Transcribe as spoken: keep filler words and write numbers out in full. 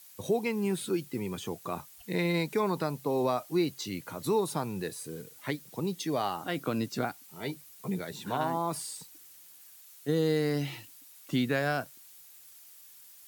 方言ニュースいってみましょうか。えー、今日の担当は植地和夫さんです。はい、こんにちは。はい、こんにちは。はい、お願いします。はい、えー、ティーダや